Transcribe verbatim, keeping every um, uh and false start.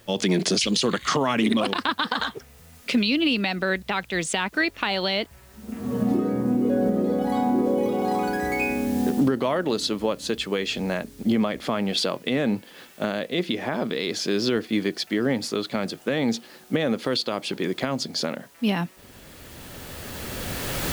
vaulting into some sort of karate mode. Community member Doctor Zachary Pilot. Regardless of what situation that you might find yourself in, uh, if you have A C Es or if you've experienced those kinds of things, man, the first stop should be the counseling center. Yeah.